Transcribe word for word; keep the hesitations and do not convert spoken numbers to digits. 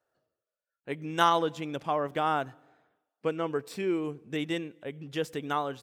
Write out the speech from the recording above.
acknowledging the power of God. But number two, they didn't just acknowledge